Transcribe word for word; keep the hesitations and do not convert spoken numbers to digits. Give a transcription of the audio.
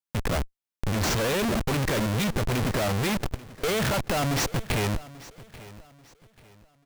בישראל, הפוליטיקה היהודית, הפוליטיקה הערבית, איך אתה מסתכל